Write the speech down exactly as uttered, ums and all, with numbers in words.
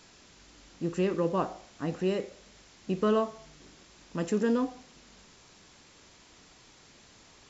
you create robot I create people lor my children lor